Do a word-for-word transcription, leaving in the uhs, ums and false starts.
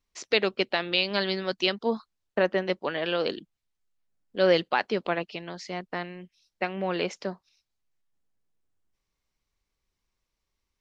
Espero que también al mismo tiempo traten de poner lo del, lo del patio para que no sea tan, tan molesto.